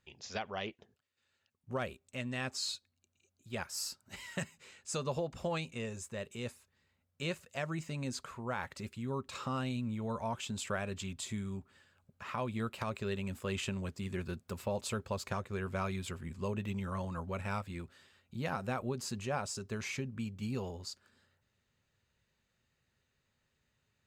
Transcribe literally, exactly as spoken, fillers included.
Is that right? Right. And that's, yes. So the whole point is that if if everything is correct, if you're tying your auction strategy to how you're calculating inflation with either the default surplus calculator values or if you load it in your own or what have you, yeah, that would suggest that there should be deals